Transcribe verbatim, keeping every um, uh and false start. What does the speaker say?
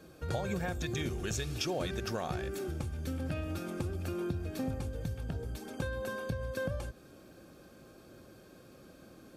All you have to do is enjoy the drive.